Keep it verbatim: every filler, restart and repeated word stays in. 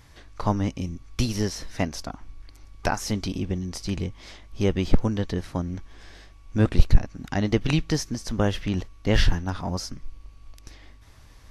komme in dieses Fenster. Das sind die Ebenenstile. Hier habe ich hunderte von Möglichkeiten. Eine der beliebtesten ist zum Beispiel der Schein nach außen.